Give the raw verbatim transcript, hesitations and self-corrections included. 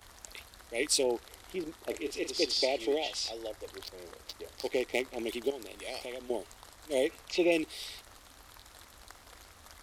right? So he's like, it's it's, it's bad huge. for us. I love that we're saying it. Yeah. Okay, okay, I'm gonna keep going then. Yeah. Okay, I got more. All right. So then.